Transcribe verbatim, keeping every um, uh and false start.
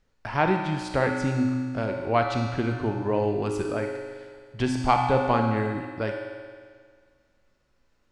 How did you start seeing, uh, watching Critical Role? Was it like just popped up on your like